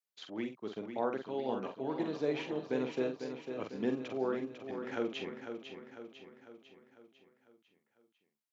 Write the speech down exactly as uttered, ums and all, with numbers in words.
This week was an article on the organizational benefits of mentoring and coaching.